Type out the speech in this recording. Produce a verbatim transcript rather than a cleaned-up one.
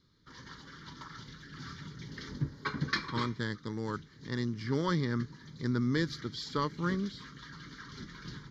Contact the Lord and enjoy Him in the midst of sufferings